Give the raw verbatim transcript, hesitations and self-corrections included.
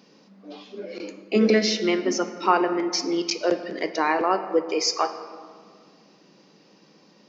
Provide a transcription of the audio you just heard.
English Members of Parliament need to open a dialogue with their Scottish